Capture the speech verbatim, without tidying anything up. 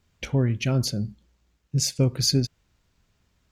Tory Johnson, this focuses